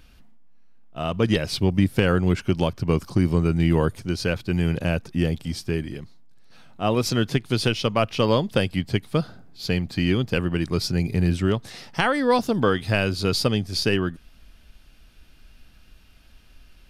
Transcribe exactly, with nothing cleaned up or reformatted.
Uh, but yes, we'll be fair and wish good luck to both Cleveland and New York this afternoon at Yankee Stadium. Uh, listener Tikva says Shabbat Shalom. Thank you, Tikva. Same to you and to everybody listening in Israel. Harry Rothenberg has uh, something to say regarding